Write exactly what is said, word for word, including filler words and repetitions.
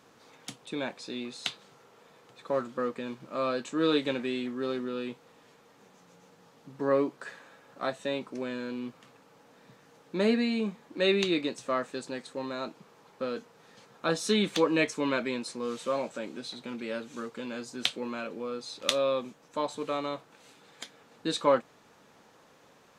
two maxis. This card's broken. Uh, it's really going to be really, really broke, I think, when maybe maybe against Fire Fist next format, but I see for next format being slow, so I don't think this is going to be as broken as this format it was. Uh, Fossil Dyna. This card.